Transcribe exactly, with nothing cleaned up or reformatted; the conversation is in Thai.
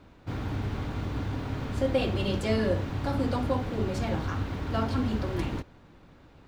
State Manager ก็คือต้องควบคุมไม่ใช่หรอคะแล้วทำผิดตรงไหน